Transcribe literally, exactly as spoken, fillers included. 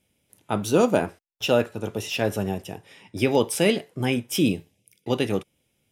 Observer, человек, который посещает занятия, его цель найти вот эти вот